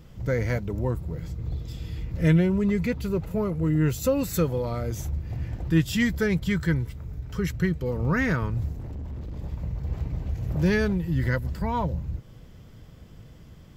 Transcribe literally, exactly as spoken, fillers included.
they had to work with. And then when you get to the point where you're so civilized that you think you can push people around, then you have a problem.